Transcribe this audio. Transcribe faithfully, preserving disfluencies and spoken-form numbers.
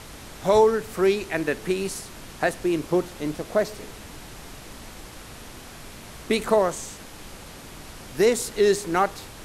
whole, free and at peace has been put into question. Because this is not